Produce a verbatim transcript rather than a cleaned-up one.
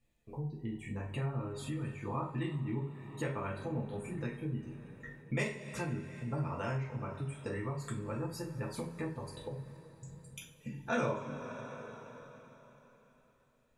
compte et tu n'as qu'à suivre et tu auras les vidéos qui apparaîtront dans ton fil d'actualité. Mais trêve de bavardage, on va tout de suite aller voir ce que nous réserve cette version quatorze point trois. Alors,